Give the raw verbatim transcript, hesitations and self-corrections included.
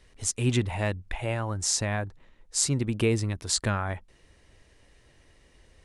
His aged head, pale and sad, seemed to be gazing at the sky.